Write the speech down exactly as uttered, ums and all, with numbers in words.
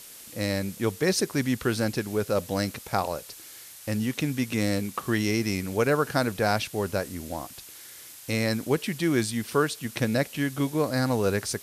And you'll basically be presented with a blank palette. And you can begin creating whatever kind of dashboard that you want. And what you do is you first, you connect your Google Analytics